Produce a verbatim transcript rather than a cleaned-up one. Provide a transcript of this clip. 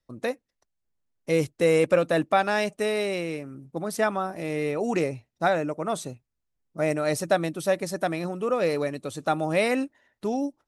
conté. Este, pero está el pana este, ¿cómo se llama? Eh, Ure, ¿sabes? ¿Lo conoces? Bueno, ese también, tú sabes que ese también es un duro. Eh, bueno, entonces estamos él, tú,